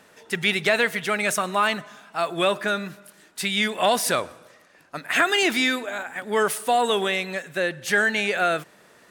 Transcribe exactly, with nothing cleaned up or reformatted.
to be together. If you're joining us online, uh, welcome to you also. Um, how many of you uh, were following the journey of